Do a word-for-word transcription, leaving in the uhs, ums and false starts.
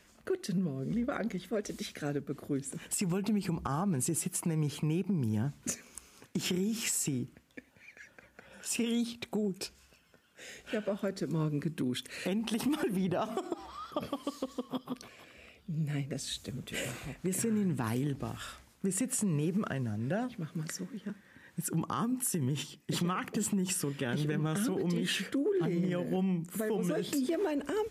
Guten Morgen, liebe Anke, ich wollte dich gerade begrüßen. Sie wollte mich umarmen, sie sitzt nämlich neben mir. Ich riech sie. Sie riecht gut. Ich habe auch heute Morgen geduscht. Endlich mal wieder. Nein, das stimmt überhaupt Wir sind in Weilbach. Wir sitzen nebeneinander. Ich mach mal so, ja. Jetzt umarmt sie mich. Ich mag das nicht so gern, ich wenn man so um mich an mir rumfummelt. Weil wo soll ich denn hier meinen Arm